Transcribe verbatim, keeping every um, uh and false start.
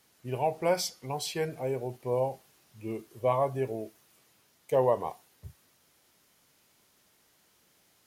Il remplace l'ancien aéroport de Varadero-Kawama.